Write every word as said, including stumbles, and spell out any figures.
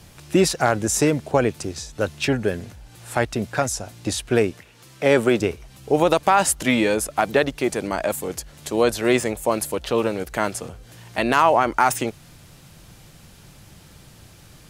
These are the same qualities that children fighting cancer display every day. Over the past three years, I've dedicated my effort towards raising funds for children with cancer. And now I'm asking